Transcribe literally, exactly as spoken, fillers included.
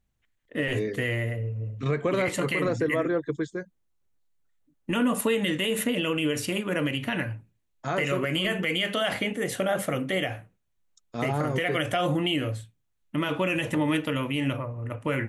Eh, Este, y ¿recuerdas, eso que recuerdas el barrio al en- que fuiste? no, no fue en el D F, en la Universidad Iberoamericana, Ah, pero solo, venía, solo. venía toda gente de zona de frontera, de Ah, ok. frontera con Estados Unidos. No me acuerdo en este momento lo bien los, los pueblos.